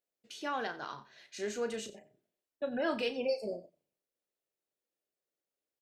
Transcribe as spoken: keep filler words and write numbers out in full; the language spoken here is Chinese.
漂亮的啊，只是说就是就没有给你那种